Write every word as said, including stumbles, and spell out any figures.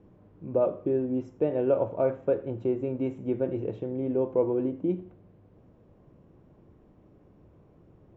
but will we spend a lot of effort in chasing this given its extremely low probability